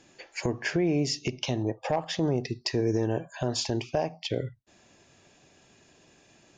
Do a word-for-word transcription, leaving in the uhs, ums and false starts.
For trees, it can be approximated to within a constant factor.